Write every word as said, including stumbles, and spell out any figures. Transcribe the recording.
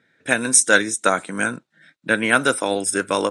Independent studies document that Neanderthals developed